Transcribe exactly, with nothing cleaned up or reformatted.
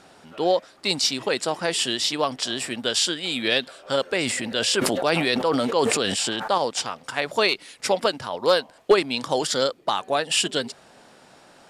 多定期会召开时，希望质询的市议员和被询的市府官员都能够准时到场开会，充分讨论，为民喉舌，把关市政。